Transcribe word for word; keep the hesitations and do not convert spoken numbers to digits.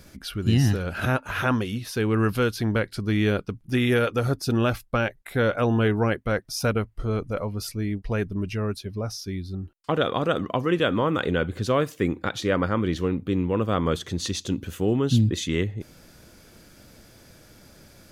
with his yeah. uh, ha- hammy. So we're reverting back to the uh, the the, uh, the Hutton left back, uh, Elmo right back setup uh, that obviously played the majority of last season. I don't, I don't, I really don't mind that, you know, because I think actually Al Mohammadi's been one of our most consistent performers mm. this year.